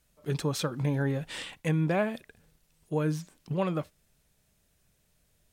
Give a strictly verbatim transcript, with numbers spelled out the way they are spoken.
into a certain area. And that was one of the